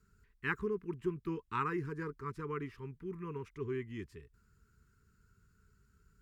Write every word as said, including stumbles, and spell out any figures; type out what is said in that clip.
এখনো পর্যন্ত আড়াই হাজার কাঁচাবাড়ি সম্পূর্ণ নষ্ট হয়ে গিয়েছে।